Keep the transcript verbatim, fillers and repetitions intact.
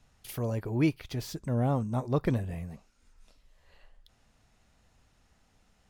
for like a week, just sitting around, not looking at anything.